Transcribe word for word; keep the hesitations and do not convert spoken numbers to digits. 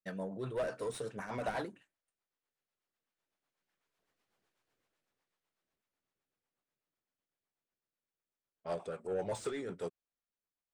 موجود وقت أسرة محمد علي؟ اه طيب، هو مصري انت؟